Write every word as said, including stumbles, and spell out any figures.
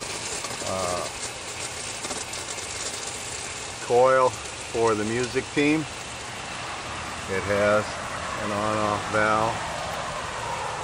uh, coil for the music team. It has an on-off valve.